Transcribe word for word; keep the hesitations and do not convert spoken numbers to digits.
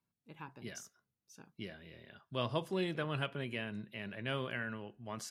It happens. Yeah. So yeah, yeah, yeah. Well, hopefully that won't happen again. And I know Aaron wants